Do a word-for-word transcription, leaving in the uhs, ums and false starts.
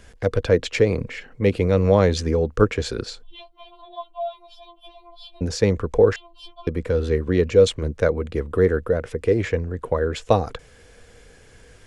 Appetites change, making unwise the old purchases in the same proportion, because a readjustment that would give greater gratification requires thought.